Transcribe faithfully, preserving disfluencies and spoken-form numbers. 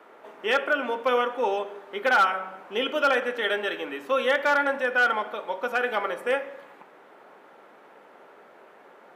April ముప్పై వరకు ఇక్కడ నిలుపుదల అయితే చేయడం జరిగింది. సో ఏ కారణం చేత అని ఒక్క ఒక్కసారి గమనిస్తే